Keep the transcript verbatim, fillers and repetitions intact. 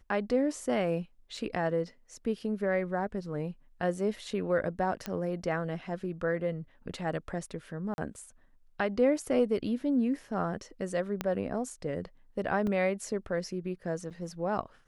I dare say," she added, speaking very rapidly, as if she were about to lay down a heavy burden which had oppressed her for months, "I dare say that even you thought, as everybody else did, that I married Sir Percy because of his wealth.